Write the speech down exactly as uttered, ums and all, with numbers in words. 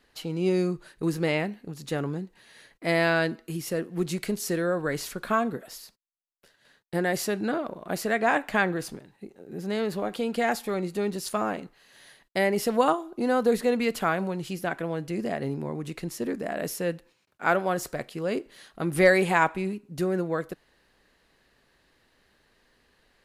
She knew it was a man, it was a gentleman. And he said, would you consider a race for Congress? And I said, no. I said, I got a congressman. His name is Joaquin Castro, and he's doing just fine. And he said, well, you know, there's going to be a time when he's not going to want to do that anymore. Would you consider that? I said, I don't want to speculate. I'm very happy doing the work that